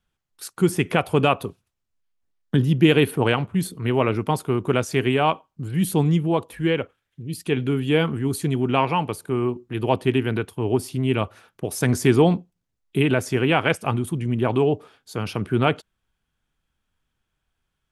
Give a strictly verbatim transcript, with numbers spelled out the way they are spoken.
ce que ces quatre dates libérées feraient en plus. Mais voilà, je pense que, que la Serie A, vu son niveau actuel, vu ce qu'elle devient, vu aussi au niveau de l'argent, parce que les droits télé viennent d'être re-signés là, pour cinq saisons, et la Serie A reste en dessous du milliard d'euros. C'est un championnat qui